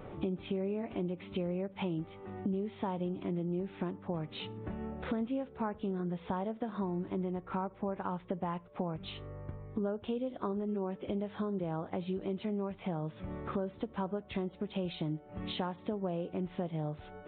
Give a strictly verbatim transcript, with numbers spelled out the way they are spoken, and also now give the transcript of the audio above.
interior and exterior paint, new siding and a new front porch. Plenty of parking on the side of the home and in a carport off the back porch. Located on the north end of Homedale as you enter North Hills, close to public transportation, Shasta Way and Foothills.